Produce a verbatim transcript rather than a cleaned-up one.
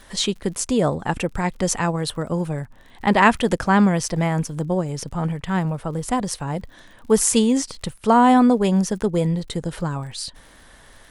she could steal after practice hours were over, and after the clamorous demands of the boys upon her time were fully satisfied, was seized to fly on the wings of the wind to the flowers.